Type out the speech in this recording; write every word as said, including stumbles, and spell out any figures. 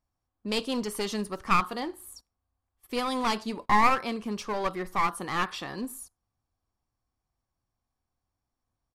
making decisions with confidence, feeling like you are in control of your thoughts and actions,